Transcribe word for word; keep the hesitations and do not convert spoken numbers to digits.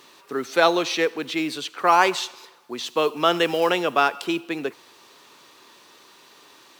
through fellowship with Jesus Christ. We spoke Monday morning about keeping the